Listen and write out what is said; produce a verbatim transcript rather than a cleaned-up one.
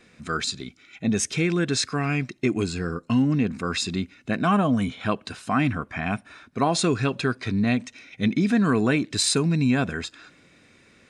Adversity. And as Kayla described, it was her own adversity that not only helped define her path, but also helped her connect and even relate to so many others